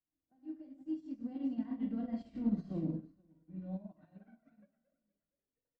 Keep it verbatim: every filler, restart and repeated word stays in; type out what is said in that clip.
You can see she's wearing a hundred dollar shoe, so you know.